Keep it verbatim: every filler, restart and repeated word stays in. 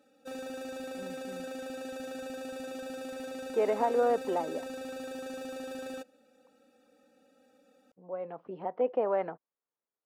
¿Quieres algo de playa? Bueno, fíjate que, bueno,